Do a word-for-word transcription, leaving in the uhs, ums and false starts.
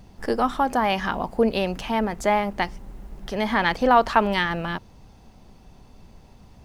คือก็เข้าใจค่ะว่าคุณเอมแค่มาแจ้งแต่ในฐานะที่เราทำงานมา